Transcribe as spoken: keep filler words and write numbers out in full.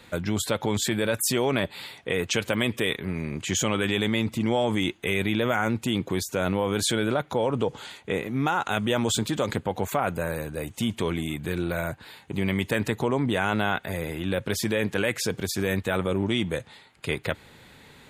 giusta considerazione. Eh, certamente mh, ci sono degli elementi nuovi e rilevanti in questa nuova versione dell'accordo, eh, ma abbiamo sentito anche poco fa da, dai titoli del, di un'emittente colombiana eh, il presidente, l'ex presidente Álvaro Uribe, che